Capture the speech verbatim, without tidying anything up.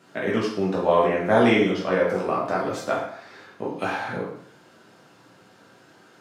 eduskuntavaalien väliin, jos ajatellaan tällaista